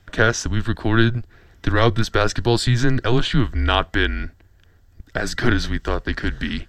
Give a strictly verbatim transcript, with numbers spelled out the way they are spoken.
podcasts that we've recorded throughout this basketball season, L S U have not been as good as we thought they could be.